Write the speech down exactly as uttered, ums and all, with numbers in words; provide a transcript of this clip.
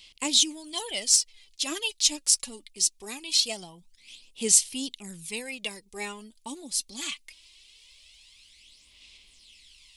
As you will notice, Johnny Chuck's coat is brownish yellow. His feet are very dark brown, almost black.